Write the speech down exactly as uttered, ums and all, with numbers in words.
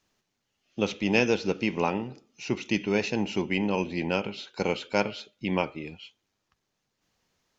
Les pinedes de pi blanc substitueixen sovint alzinars, carrascars i màquies.